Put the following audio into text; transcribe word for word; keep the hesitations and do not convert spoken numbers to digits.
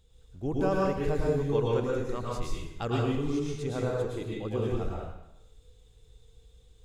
গোটা প্রেক্ষাগৃহ করতালিতে কাঁপছে, আর ওই চেহারা চোখে অজয় ধারা।